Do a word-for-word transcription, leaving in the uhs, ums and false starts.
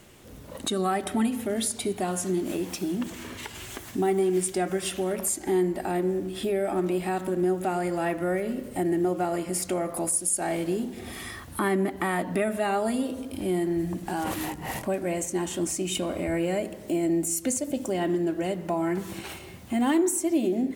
July twenty-first, two thousand eighteen. My name is Deborah Schwartz, and I'm here on behalf of the Mill Valley Library and the Mill Valley Historical Society. I'm at Bear Valley in um, Point Reyes National Seashore area, and specifically I'm in the Red Barn, and I'm sitting